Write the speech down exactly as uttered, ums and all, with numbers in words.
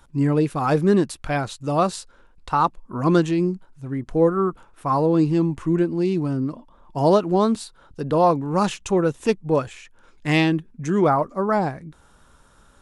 Nearly five minutes passed thus, Top rummaging, the reporter following him prudently, when all at once the dog rushed toward a thick bush and drew out a rag.